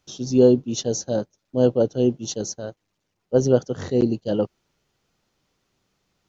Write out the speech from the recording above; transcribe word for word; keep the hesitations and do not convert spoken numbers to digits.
سوزی‌های بیش از حد، محبت‌های بیش از حد، بعضی وقتا خیلی کلافه.